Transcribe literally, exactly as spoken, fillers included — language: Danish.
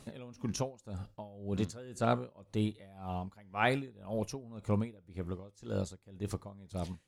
eller undskyld torsdag, og det er tredje etape, og det er omkring Vejle, den er over to hundrede kilometer, vi kan vel godt tillade os at kalde det for kongeetappen.